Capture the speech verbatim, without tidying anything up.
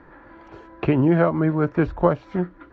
Can you help me with this question?